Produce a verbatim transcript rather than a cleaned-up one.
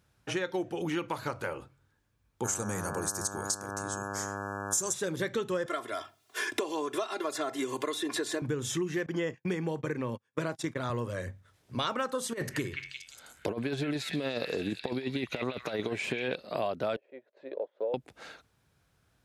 že jakou použil pachatel. Pošleme ji na balistickou expertízu. Co jsem řekl, to je pravda. Toho dvacátého druhého prosince jsem byl služebně mimo Brno, v Hradci Králové. Mám na to svědky. Prověřili jsme výpovědi Karla Tajgoše a dalších tří osob,